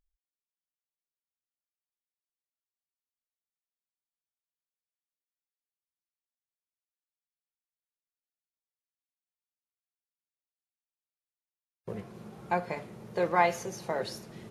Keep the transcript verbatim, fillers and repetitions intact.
Okay, the rice is first.